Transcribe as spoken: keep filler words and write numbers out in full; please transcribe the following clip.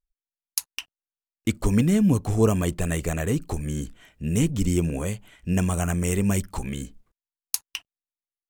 ikumi na ĩmwe kũhũra maita na igana rĩa ikũmi nĩ ngiri ĩmwe na magana merĩ ma ikũmi.